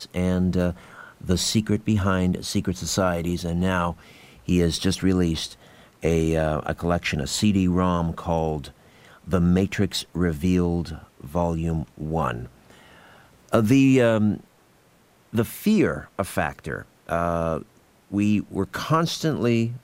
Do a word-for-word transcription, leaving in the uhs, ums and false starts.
and uh, The Secret Behind Secret Societies, and now he has just released a, uh, a collection, a C D ROM called The Matrix Revealed Volume one. Uh, the, um, the fear factor, uh, we were constantly